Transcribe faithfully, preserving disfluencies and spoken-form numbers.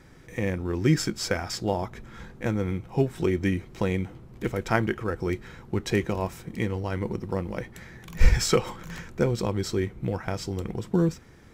and release its S A S lock, and then hopefully the plane, if I timed it correctly, would take off in alignment with the runway. So that was obviously more hassle than it was worth.